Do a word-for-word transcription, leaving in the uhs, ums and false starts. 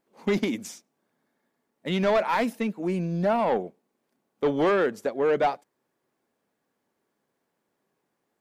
Weeds. And you know what? I think we know the words that we're about